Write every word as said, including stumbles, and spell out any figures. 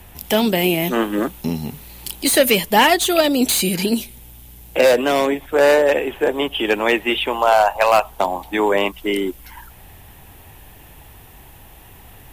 Também é. Uhum. Uhum. Isso é verdade ou é mentira, hein? É, não, isso é, isso é mentira. Não existe uma relação, viu, entre